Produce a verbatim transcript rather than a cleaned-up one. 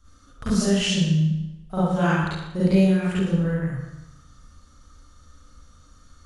possession of that the day after the murder.